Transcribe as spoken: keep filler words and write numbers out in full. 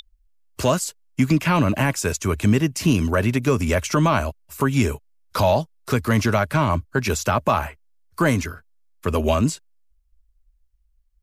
Plus, you can count on access to a committed team ready to go the extra mile for you. Call, click Grainger dot com, or just stop by. Grainger, for the ones